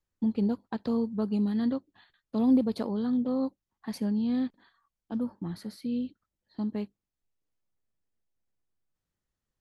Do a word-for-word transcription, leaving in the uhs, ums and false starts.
Mungkin dok, atau bagaimana dok? Tolong dibaca ulang dok hasilnya. Aduh, masa sih sampai